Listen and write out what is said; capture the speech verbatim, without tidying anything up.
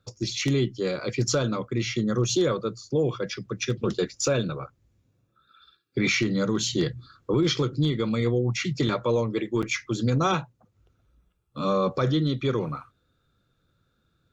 тысячелетия официального крещения Руси, а вот это слово хочу подчеркнуть, официального крещения Руси, вышла книга моего учителя Аполлона Григорьевича Кузьмина «Падение Перуна».